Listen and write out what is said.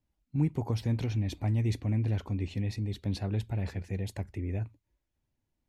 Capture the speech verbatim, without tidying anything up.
Muy pocos centros en España disponen de las condiciones indispensables para ejercer esta actividad.